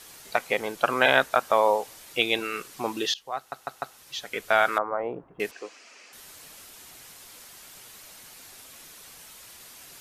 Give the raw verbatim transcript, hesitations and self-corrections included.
tagihan internet atau ingin membeli sesuatu, bisa kita namai di situ.